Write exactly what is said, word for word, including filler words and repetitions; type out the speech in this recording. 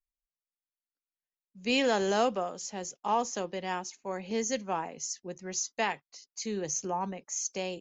Villalobos has also been asked for his advice with respect to Islamic State.